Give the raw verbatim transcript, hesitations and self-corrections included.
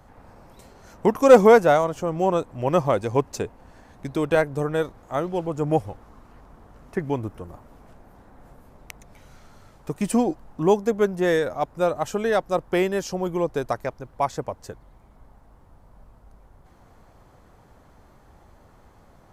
হুট করে হয়ে যায়, অনেক সময় মনে মনে হয় যে হচ্ছে, কিন্তু ওটা এক ধরনের আমি বলবো যে মোহ, ঠিক বন্ধুত্ব না। তো কিছু লোক দেখবেন যে আপনার আসলেই আপনার পেইনের সময়গুলোতে তাকে আপনি পাশে পাচ্ছেন।